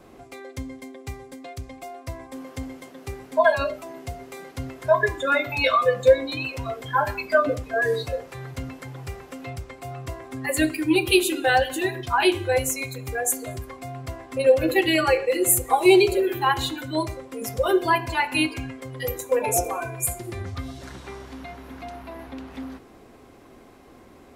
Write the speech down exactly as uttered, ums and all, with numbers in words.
Hello! Come and join me on a journey on how to become a manager. As your communication manager, I advise you to dress local. In a winter day like this, all you need to be fashionable is one black jacket and twenty scarves.